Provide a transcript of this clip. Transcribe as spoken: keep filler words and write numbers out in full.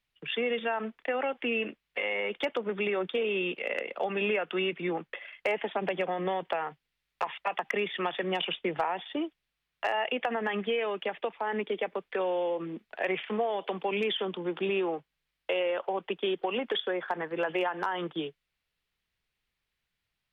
του ΣΥΡΙΖΑ. Θεωρώ ότι ε, και το βιβλίο και η ε, ομιλία του ίδιου έθεσαν τα γεγονότα αυτά τα κρίσιμα σε μια σωστή βάση. Ε, ήταν αναγκαίο, και αυτό φάνηκε και από το ρυθμό των πωλήσεων του βιβλίου, ε, ότι και οι πολίτες το είχαν δηλαδή ανάγκη